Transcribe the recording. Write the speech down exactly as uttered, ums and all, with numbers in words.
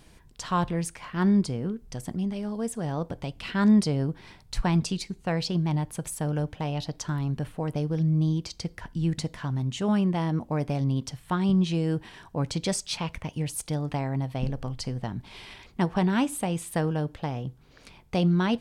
Toddlers can do, doesn't mean they always will, but they can do twenty to thirty minutes of solo play at a time before they will need to you to come and join them, or they'll need to find you, or to just check that you're still there and available to them. Now, when I say solo play, they might